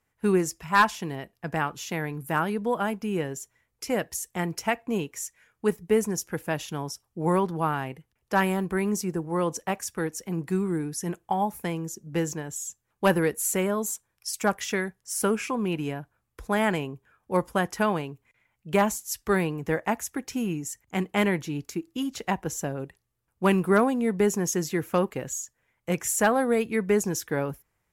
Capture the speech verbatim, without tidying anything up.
who is passionate about sharing valuable ideas, tips, and techniques with business professionals worldwide. Diane brings you the world's experts and gurus in all things business, whether it's sales, structure, social media, planning, or plateauing. Guests bring their expertise and energy to each episode. When growing your business is your focus, accelerate your business growth